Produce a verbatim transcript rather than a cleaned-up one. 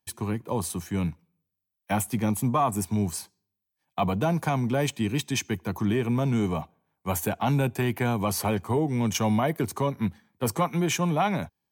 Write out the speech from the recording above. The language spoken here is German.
korrekt auszuführen. Erst die ganzen Basismoves. Aber dann kamen gleich die richtig spektakulären Manöver. Was der Undertaker, was Hulk Hogan und Shawn Michaels konnten, das konnten wir schon lange.